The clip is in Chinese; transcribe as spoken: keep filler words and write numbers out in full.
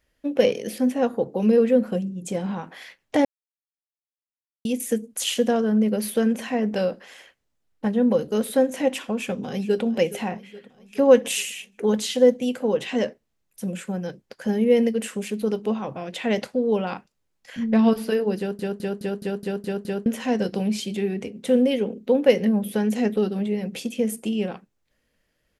东北酸菜火锅没有任何意见哈。第一次吃到的那个酸菜的，反正某一个酸菜炒什么，一个东北菜，给我吃，我吃的第一口，我差点怎么说呢？可能因为那个厨师做的不好吧，我差点吐了。然后，所以我就就就就就就就就酸菜的东西就有点，就那种东北那种酸菜做的东西有点 P T S D 了。